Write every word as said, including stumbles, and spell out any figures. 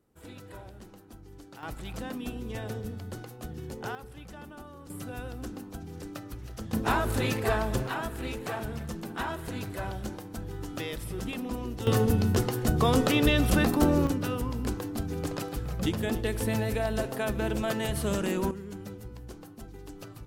África, África minha, África nossa. África, África, África, berço de mundo, continente fecundo. Diggante ak Sénégal ak Cap-Vert ma ne sorewul.